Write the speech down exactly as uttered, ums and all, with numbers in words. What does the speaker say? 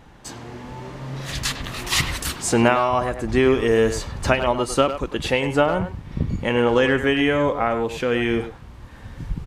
So now all I have to do is tighten all this up, put the chains on, and in a later video I will show you